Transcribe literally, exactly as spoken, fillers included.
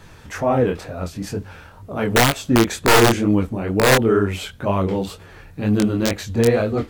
tried a test. He said, I watched the explosion with my welder's goggles, and then the next day I looked